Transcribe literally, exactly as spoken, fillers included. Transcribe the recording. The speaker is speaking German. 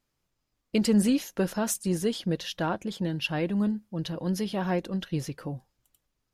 Intensiv befasst sie sich mit staatlichen Entscheidungen unter Unsicherheit und Risiko.